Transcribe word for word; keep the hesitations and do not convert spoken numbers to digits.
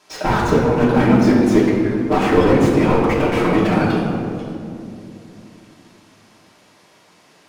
achtzehnhunderteinundsiebzig war Florenz die Hauptstadt von Italien.